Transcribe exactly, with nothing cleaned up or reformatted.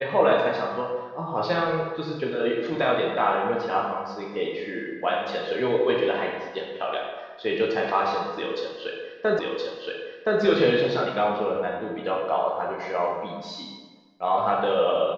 后来才想说，哦，好像就是觉得负担有点大了，有没有其他方式可以去玩潜水？因为我我也觉得海底世界很漂亮，所以就才发现自由潜水。但自由潜水，但自由潜水就像你刚刚说的，难度比较高，它就需要闭气，然后它的